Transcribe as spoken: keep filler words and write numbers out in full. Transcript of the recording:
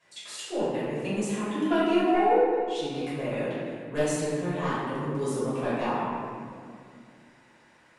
Sure, everything has happened, my dear Bo, she declared, resting her hand on the bosom of her gown.